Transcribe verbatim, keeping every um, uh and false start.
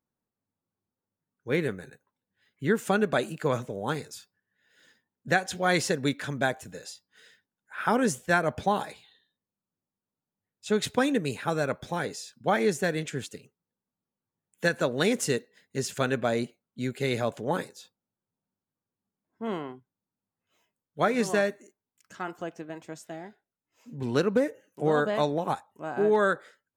Wait a minute. You're funded by EcoHealth Alliance. That's why I said we come back to this. How does that apply? So explain to me how that applies. Why is that interesting? That the Lancet is funded by U K Health Alliance. Hmm. Why is that? Conflict of interest there? A little bit or a, little bit? a lot? Uh, or